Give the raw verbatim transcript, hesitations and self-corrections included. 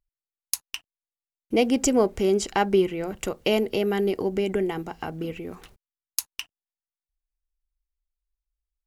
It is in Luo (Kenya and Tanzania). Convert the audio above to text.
Negitimo penj abiriyo to en ema ne obedo namba abiriyo.